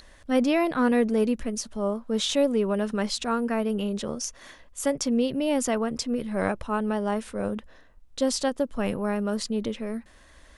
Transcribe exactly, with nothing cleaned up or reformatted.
My dear and honored Lady Principal was surely one of my strong guiding angels, sent to meet me as I went to meet her upon my life road, just at the point where I most needed her.